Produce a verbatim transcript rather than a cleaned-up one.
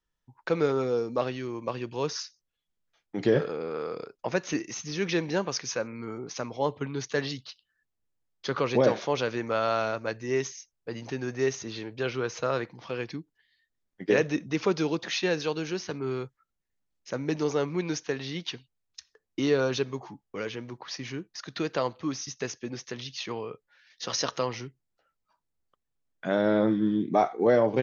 comme euh, Mario, Mario Bros. Ok. Euh, en fait, c'est c'est des jeux que j'aime bien parce que ça me, ça me rend un peu nostalgique. Tu vois, quand j'étais Ouais. enfant, j'avais ma, ma D S, ma Nintendo D S, et j'aimais bien jouer à ça avec mon frère et tout. Et là, Ok. des, des fois, de retoucher à ce genre de jeu, ça me, ça me met dans un mood nostalgique. Et euh, j'aime beaucoup. Voilà, j'aime beaucoup ces jeux. Est-ce que toi, t'as un peu aussi cet aspect nostalgique sur, euh, sur certains jeux? Euh, bah ouais, en vrai.